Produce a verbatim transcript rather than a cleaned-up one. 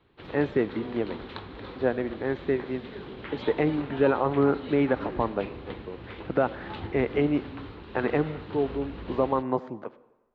En sevdiğin yemek. Yani ne bileyim en sevdiğin işte en güzel anı neydi kafanda? Ya da e, en yani en mutlu olduğun zaman nasıldı?